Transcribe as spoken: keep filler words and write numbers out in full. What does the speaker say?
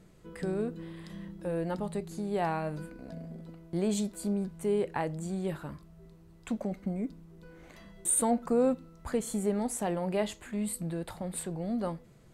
que euh, n'importe qui a légitimité à dire tout contenu, sans que précisément ça l'engage plus de trente secondes.